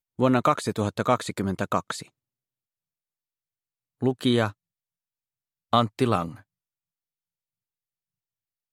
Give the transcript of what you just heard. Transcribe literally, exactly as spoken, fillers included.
vuonna kaksituhattakaksikymmentäkaksi. Lukija Antti Lang.